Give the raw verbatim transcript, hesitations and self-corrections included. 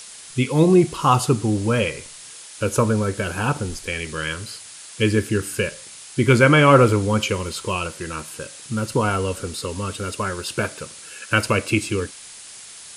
The only possible way that something like that happens, Danny Brams, is if you're fit. Because M A R doesn't want you on his squad if you're not fit. And that's why I love him so much, and that's why I respect him. And that's why T C U are